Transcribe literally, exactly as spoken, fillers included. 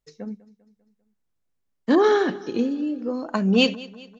filme? Ah, Igor, amigo.